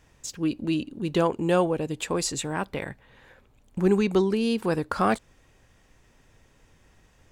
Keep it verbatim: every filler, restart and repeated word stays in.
We, we, we don't know what other choices are out there. When we believe, whether conscious